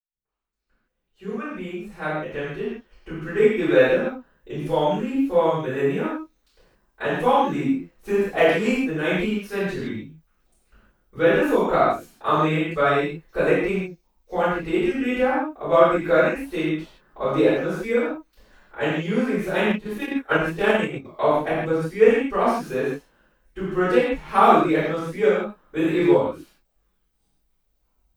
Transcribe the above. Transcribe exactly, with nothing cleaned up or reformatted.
Human beings have attempted to predict the weather informally for millennia and formally since at least the nineteenth century. Weather forecasts are made by collecting quantitative data about the current state of the atmosphere and using scientific understanding of atmospheric processes to project how the atmosphere will evolve.